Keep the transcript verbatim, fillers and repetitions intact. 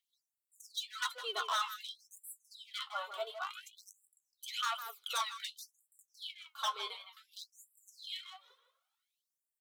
You have to be the office network anyway. You have government come in and